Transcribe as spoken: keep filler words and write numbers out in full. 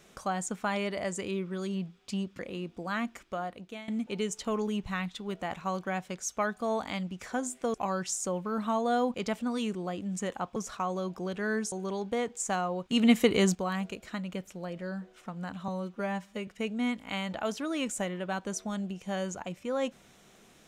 classify it as a really deep A black, but again, it is totally packed with that holographic sparkle, and because those are silver hollow, it definitely lightens it up, those hollow glitters a little bit, so even if it is black, it kind of gets lighter from that holographic pigment. And I was really excited about this one because I feel like